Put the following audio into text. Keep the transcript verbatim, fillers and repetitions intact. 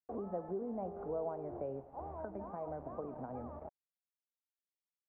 Leaves a really nice glow on your face. Perfect primer before you put on your makeup.